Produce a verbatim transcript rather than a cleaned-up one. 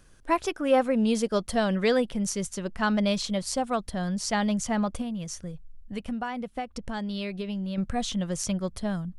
Practically every musical tone really consists of a combination of several tones sounding simultaneously, the combined effect upon the ear giving the impression of a single tone.